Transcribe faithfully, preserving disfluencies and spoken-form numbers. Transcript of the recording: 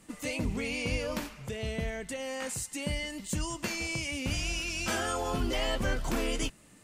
Something real, they're destined to be. I will never quit.